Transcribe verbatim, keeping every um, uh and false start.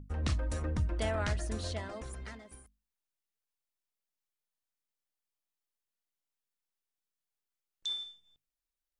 There are some shelves and a